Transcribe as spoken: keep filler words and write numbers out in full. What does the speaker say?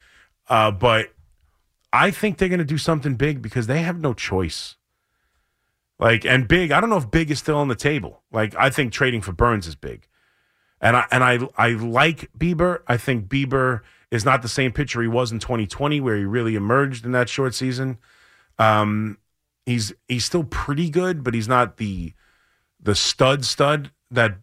Uh, but I think they're going to do something big because they have no choice. Like, and big, I don't know if big is still on the table. Like, I think trading for Burns is big. And I and I I like Bieber. I think Bieber is not the same pitcher he was in twenty twenty where he really emerged in that short season. Um, he's he's still pretty good, but he's not the the stud stud that